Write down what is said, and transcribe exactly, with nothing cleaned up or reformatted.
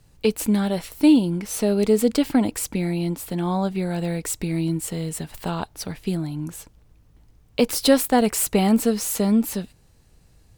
It's not a thing, so it is a different experience than all of your other experiences of thoughts or feelings. It's just that expansive sense of